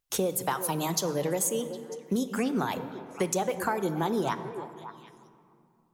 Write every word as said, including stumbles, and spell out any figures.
Kids about financial literacy? Meet Greenlight, the debit card and money app.